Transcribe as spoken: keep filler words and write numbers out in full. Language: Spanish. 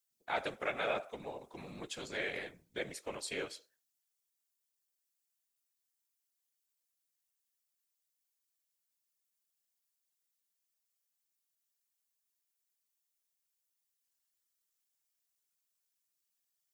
a temprana edad como, como muchos de, de mis conocidos.